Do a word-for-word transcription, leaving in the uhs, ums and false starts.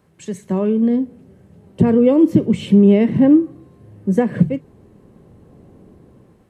Przystojny, czarujący uśmiechem, zachwyt